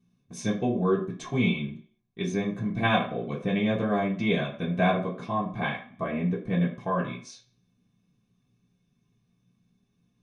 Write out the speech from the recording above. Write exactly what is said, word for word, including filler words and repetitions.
The simple word between is incompatible with any other idea than that of a compact by independent parties.